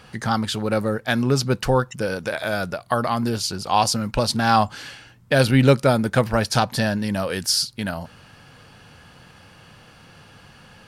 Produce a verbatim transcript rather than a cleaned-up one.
comics or whatever. And Elizabeth Tork, the the uh, the art on this is awesome. And plus now, as we looked on the Cover Price top ten, you know, it's, you know,